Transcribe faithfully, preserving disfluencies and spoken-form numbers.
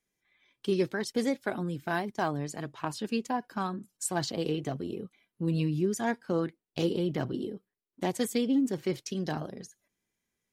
Get your first visit for only five dollars at apostrophe.com slash AAW when you use our code A A W. That's a savings of fifteen dollars.